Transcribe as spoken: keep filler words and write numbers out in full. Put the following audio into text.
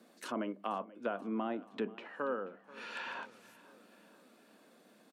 coming up that might deter